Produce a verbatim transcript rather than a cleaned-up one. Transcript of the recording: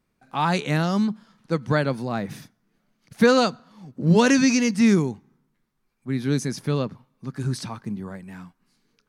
I am the bread of life. Philip, what are we going to do? But he really says, Philip, look at who's talking to you right now.